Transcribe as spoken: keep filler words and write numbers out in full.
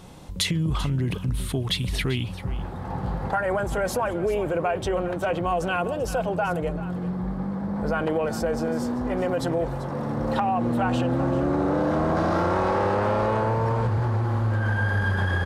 two hundred forty-three. Apparently it went through a slight weave at about two hundred thirty miles an hour, but then it settled down again. As Andy Wallace says, in his inimitable, calm fashion.